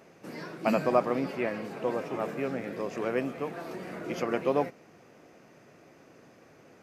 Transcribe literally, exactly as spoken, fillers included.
para toda la provincia en todas sus acciones, en todos sus eventos y sobre todo